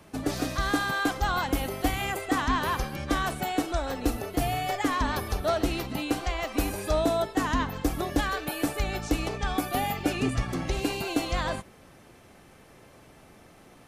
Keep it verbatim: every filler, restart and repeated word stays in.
Agora é festa a semana inteira. Tô livre, leve e solta. Nunca me senti tão feliz. Minhas